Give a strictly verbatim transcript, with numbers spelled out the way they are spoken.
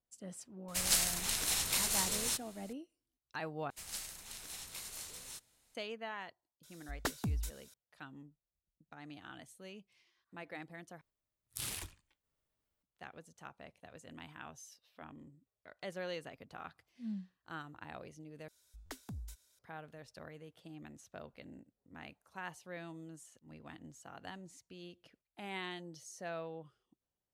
Justice warrior at that age already? I was. Say that human rights issues really come by me honestly. My grandparents are. That was a topic that was in my house from as early as I could talk. Mm. Um, I always knew they're proud of their story. They came and spoke in my classrooms. We went and saw them speak. And so